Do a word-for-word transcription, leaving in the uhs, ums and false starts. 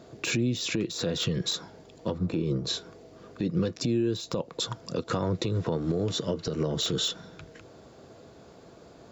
Three straight sessions of gains, with material stocks accounting for most of the losses.